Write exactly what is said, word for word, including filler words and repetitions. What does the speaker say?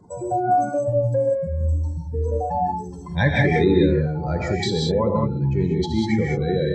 Actually, uh, I should say more than Jamie and Steve show today.